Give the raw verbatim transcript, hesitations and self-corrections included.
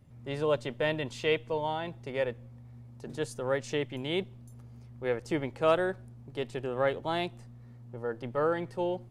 These will let you bend and shape the line to get it to just the right shape you need. We have a tubing cutter, get you to the right length. We have our deburring tool.